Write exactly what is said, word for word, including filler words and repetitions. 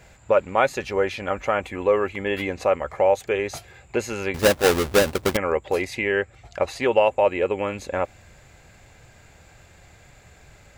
But in my situation, I'm trying to lower humidity inside my crawl space. This is an example of a vent that we're going to replace here. I've sealed off all the other ones, and I've